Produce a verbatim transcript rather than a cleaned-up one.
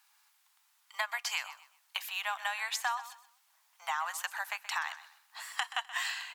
Number two, if you don't know yourself, now is the perfect time.